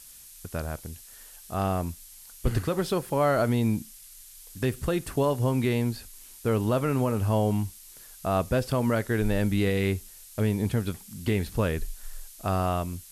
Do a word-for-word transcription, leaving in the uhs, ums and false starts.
if that happened. Um, but the Clippers so far, I mean, they've played twelve home games. They're eleven and one at home. Uh, best home record in the N B A. I mean, in terms of games played. Um,